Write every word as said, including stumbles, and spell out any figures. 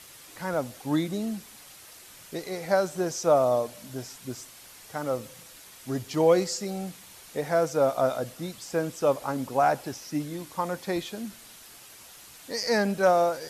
kind of greeting. It, it has this uh, this this kind of rejoicing. It has a, a, a deep sense of "I'm glad to see you" connotation. And uh,